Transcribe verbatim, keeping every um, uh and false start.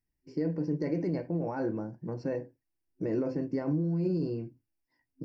decía, pues sentía que tenía como alma, no sé, me lo sentía muy,